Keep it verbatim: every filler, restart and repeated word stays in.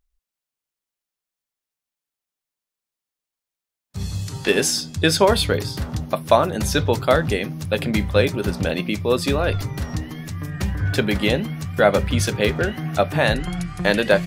This is Horse Race, a fun and simple card game that can be played with as many people as you like. To begin, grab a piece of paper, a pen, and a deck